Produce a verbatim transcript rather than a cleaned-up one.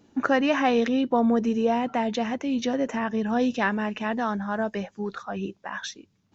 همکاری حقیقی با مدیریت در جهت ایجاد تغییرهایی که عملکرد آنها را بهبود خواهید بخشید.